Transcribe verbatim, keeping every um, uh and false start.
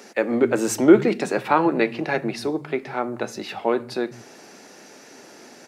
Also es ist möglich, dass Erfahrungen in der Kindheit mich so geprägt haben, dass ich heute